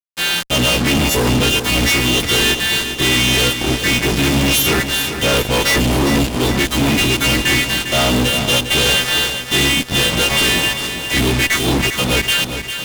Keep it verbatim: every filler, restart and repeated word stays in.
And I've been informed by the council that the A E F O P W minister, uh, Pak Sumurun, will be coming to the country, and that, uh, they, that uh, he will be told about